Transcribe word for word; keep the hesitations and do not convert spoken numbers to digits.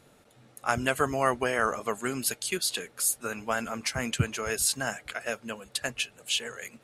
I'm never more aware of a room's acoustics than when I'm trying to enjoy a snack I have no intention of sharing.